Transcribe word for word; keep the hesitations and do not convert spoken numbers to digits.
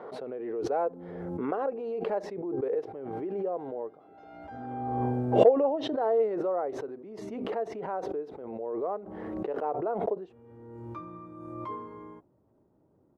ماسونری رو زد مرگ یک کسی بود به اسم ویلیام مورگان. حول و حوش دهه هزار و هشتصد و بیست یک کسی هست به اسم مورگان که قبلا خودش